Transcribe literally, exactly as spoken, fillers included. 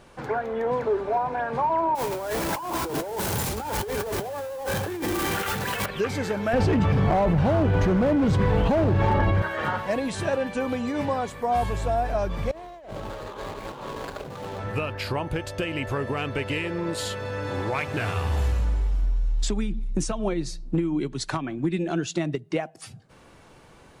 Bring you the one and only possible message of world peace. This is a message of hope, tremendous hope. And he said unto me, you must prophesy again. The Trumpet Daily program begins right now. So we, in some ways, knew it was coming. We didn't understand the depth